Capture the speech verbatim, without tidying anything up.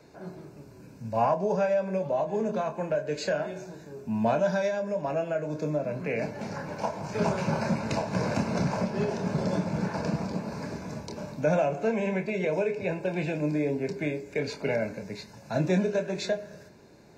బాబు హయాంలో బాబును కాకుండా అధ్యక్ష మన హయాంలో మనల్ని అడుగుతున్నారంటే దాని అర్థం ఏమిటి, ఎవరికి ఎంత విజన్ ఉంది అని చెప్పి తెలుసుకునేదానికి అధ్యక్ష. అంతెందుకు అధ్యక్ష,